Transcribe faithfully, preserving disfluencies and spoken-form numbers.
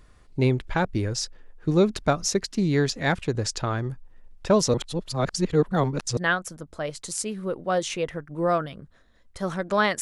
named Papias, who lived about sixty years after this time, tells us to announce of the place to see who it was she had heard groaning, till her glance